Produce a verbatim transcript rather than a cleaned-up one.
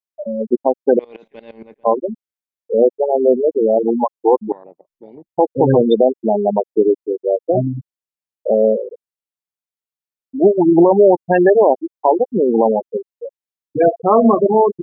Eee, birkaç kere öğretmen evinde kaldım. Öğretmen evlerinde de yer bulmak zor bu arada. Yani çok çok önceden planlamak gerekiyor zaten. Eee Bu uygulama otelleri var. Hiç kaldın mı uygulama otelde? Ya kalmadım o